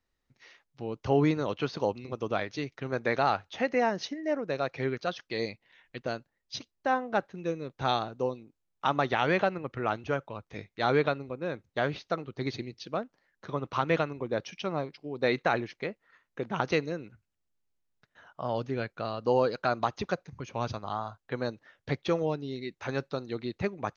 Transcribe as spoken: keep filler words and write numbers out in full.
뭐 더위는 어쩔 수가 없는 건 너도 알지? 그러면 내가 최대한 실내로 내가 계획을 짜줄게. 일단 식당 같은 데는 다 넌 아마 야외 가는 걸 별로 안 좋아할 것 같아. 야외 가는 거는 야외 식당도 되게 재밌지만 그거는 밤에 가는 걸 내가 추천해주고 내가 이따 알려줄게. 그 낮에는 어, 어디 갈까? 너 약간 맛집 같은 거 좋아하잖아. 그러면 백종원이 다녔던 여기 태국